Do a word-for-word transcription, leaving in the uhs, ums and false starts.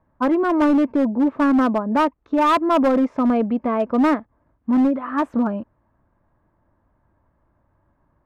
हरिमा मैले त्यो गुफामा भन्दा क्याबमा बढी समय बिताएकोमा म निराश भएँ।